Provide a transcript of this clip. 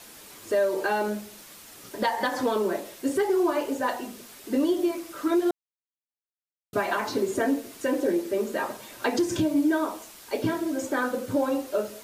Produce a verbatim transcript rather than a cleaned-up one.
So um, that, that's one way. The second way is that it, the media criminalizes by actually cen censoring things out. I just cannot, I can't understand the point of